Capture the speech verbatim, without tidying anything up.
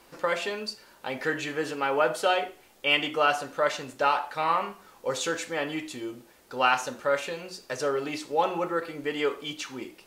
impressions, I encourage you to visit my website, andy glass impressions dot com, or search me on YouTube, Glass Impressions, as I release one woodworking video each week.